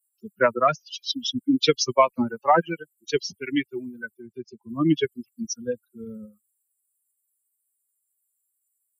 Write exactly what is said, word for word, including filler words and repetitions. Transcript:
prea drastice și, și încep să bată în retragere, încep să permită unele activități economice, pentru că înțeleg că